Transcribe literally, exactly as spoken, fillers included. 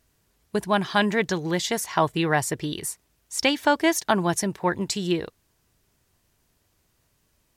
with one hundred delicious, healthy recipes. Stay focused on what's important to you.